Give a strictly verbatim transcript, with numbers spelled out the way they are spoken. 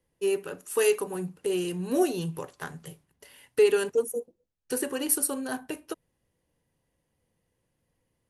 eh, fue como im- eh, muy importante. Pero entonces, entonces por eso son aspectos.